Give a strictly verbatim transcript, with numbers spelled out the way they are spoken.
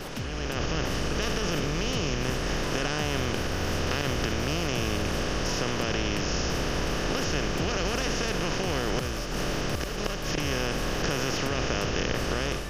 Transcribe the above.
That doesn't mean that I am I am demeaning somebody's. Listen, what what I said before was good luck to you because it's rough out there, right?